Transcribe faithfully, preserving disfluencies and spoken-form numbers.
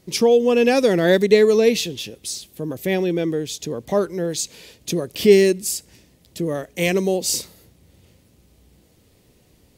control one another in our everyday relationships, from our family members to our partners, to our kids, to our animals.